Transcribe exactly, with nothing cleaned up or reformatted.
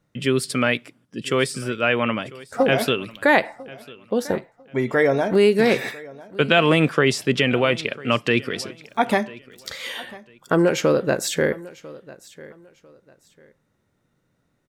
individuals to make the choices that they want to make. Cool. Absolutely. Great. Absolutely. Awesome. We agree on that? We agree. But that'll increase the gender wage gap, not decrease it. Okay. I'm not sure that that's true. I'm not sure that that's true. I'm not sure that that's true.